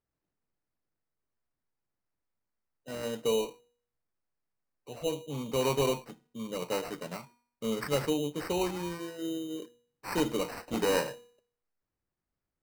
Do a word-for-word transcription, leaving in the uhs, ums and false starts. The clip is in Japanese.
えーと、ほん、うん、ドロドロっていうのが正しいかな。うん、そう、そういうスープが好きで、